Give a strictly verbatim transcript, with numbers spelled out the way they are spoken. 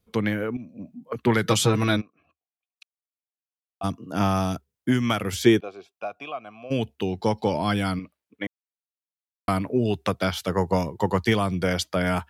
niin tuli tuossa semmoinen äh, äh, ymmärrys siitä, siis tämä tilanne muuttuu koko ajan, niin uutta tästä koko, koko tilanteesta ja